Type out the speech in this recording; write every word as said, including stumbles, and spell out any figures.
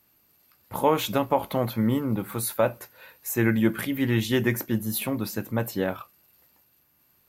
Proche d'importantes mines de phosphate, c'est le lieu privilégié d'expédition de cette matière.